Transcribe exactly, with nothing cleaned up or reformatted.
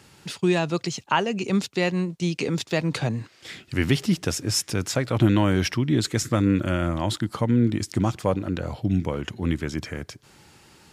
Frühjahr wirklich alle geimpft werden, die geimpft werden können. Wie wichtig das ist, zeigt auch eine neue Studie, ist gestern äh, rausgekommen, die ist gemacht worden an der Humboldt-Universität.